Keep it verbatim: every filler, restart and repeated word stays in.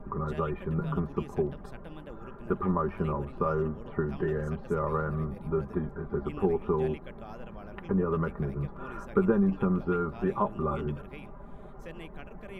organisation that can support the promotion of, so through D M, C R M, the, there's a portal, any other mechanisms. But then in terms of the upload,